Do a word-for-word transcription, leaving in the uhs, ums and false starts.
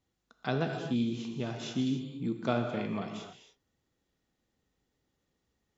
I like Hiyashi Chuka very much